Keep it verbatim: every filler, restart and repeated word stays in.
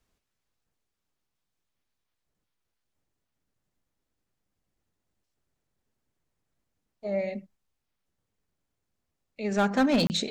É, exatamente.